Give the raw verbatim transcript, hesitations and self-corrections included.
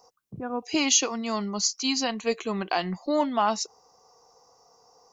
Die Europäische Union muss diese Entwicklung mit einem hohen Maß